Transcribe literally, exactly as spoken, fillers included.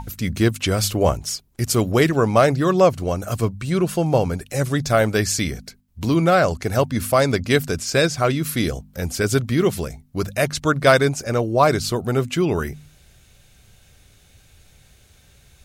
You give just once. It's a way to remind your loved one of a beautiful moment every time they see it. Blue Nile can help you find the gift that says how you feel and says it beautifully, with expert guidance and a wide assortment of jewelry.